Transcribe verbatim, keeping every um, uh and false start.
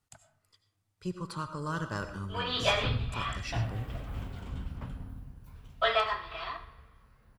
People talk a lot about omens, thought the shepherd.